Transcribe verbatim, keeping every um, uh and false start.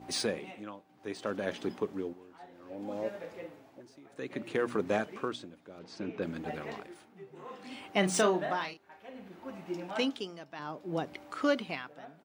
say, you know, they start to actually put real words in their own mouth and see if they could care for that person if God sent them into their life. And so by thinking about what could happen,